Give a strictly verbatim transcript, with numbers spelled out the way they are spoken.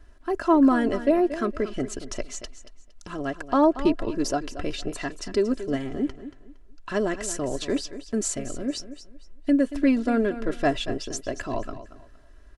I call mine a very comprehensive taste. I like all people whose occupations have to do with land. I like soldiers and sailors, and the three learned professions, as they call them.